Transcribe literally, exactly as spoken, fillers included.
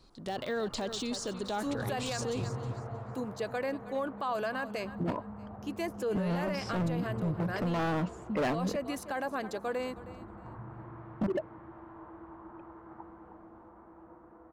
Did that arrow touch you? said the doctor anxiously. तुमच्याकडेन कोण पावला ना ते कितें चलयला रे आमच्या ह्या नोकरांनी अशें दीस काडप हांचे कडेन